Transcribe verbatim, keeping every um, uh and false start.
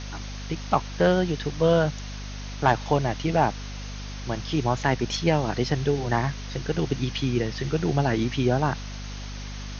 ติ๊กต็อกเกอร์ยูทูบเบอร์หลายคนอ่ะที่แบบเหมือนขี่มอเตอร์ไซค์ไปเที่ยวอ่ะที่ฉันดูนะฉันก็ดูเป็น อี พี เลยฉันก็ดูมาหลาย อี พี แล้วล่ะ